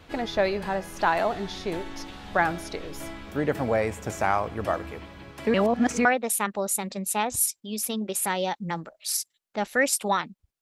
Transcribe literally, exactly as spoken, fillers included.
I'm going to show you how to style and shoot brown stews. Three different ways to style your barbecue. Here are the sample sentences using Bisaya numbers. The first one,